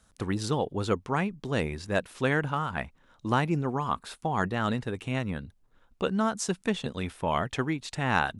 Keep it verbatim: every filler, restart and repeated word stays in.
The result was a bright blaze that flared high, lighting the rocks far down into the canyon, but not sufficiently far to reach Tad.